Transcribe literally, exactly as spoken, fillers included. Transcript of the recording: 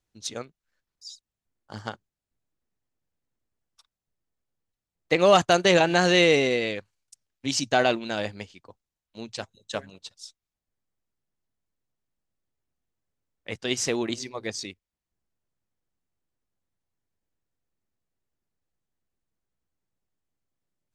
Función. Ajá. Tengo bastantes ganas de visitar alguna vez México. Muchas, muchas, muchas. Estoy segurísimo que sí.